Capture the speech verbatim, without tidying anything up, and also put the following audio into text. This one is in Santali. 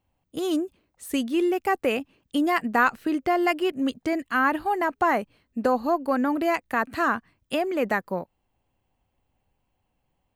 ᱤᱧ ᱥᱤᱜᱤᱞ ᱞᱮᱠᱟᱛᱮ ᱤᱧᱟᱹᱜ ᱫᱟᱜ ᱯᱷᱤᱞᱴᱟᱨ ᱞᱟᱹᱜᱤᱫ ᱢᱤᱫᱴᱟᱝ ᱟᱨᱦᱚᱸ ᱱᱟᱯᱟᱭ ᱫᱚᱦᱚ ᱜᱚᱱᱚᱝ ᱨᱮᱭᱟᱜ ᱠᱟᱛᱷᱟ ᱮᱢ ᱞᱮᱫᱟᱠᱚ ᱾